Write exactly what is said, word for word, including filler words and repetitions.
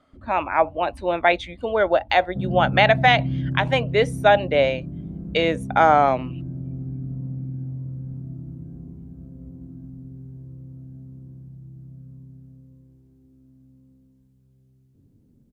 come. I want to invite you. You can wear whatever you want. Matter of fact, I think this Sunday is um